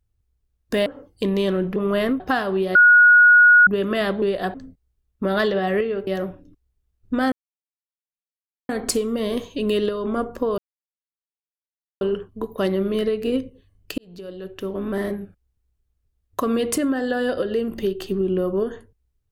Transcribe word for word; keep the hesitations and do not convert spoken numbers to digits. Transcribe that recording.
I nino ngwen par wi dwe me abiro mwaka alip aryo pyero man otimme I nge lobo mapol gukwanyo mitigi ki jolo tuko man. Komiti ma loyo Olympic I wi lobo